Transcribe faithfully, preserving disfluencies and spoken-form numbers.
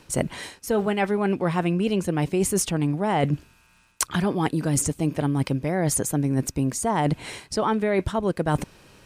So when everyone, we're having meetings and my face is turning red, I don't want you guys to think that I'm like embarrassed at something that's being said. So I'm very public about the